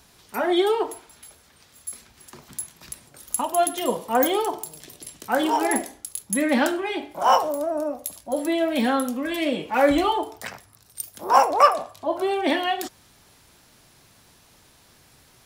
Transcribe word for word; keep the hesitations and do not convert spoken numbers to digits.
Are you? How about you? Are you? Are you very, very hungry? Oh, very hungry. Are you? Oh, very hungry.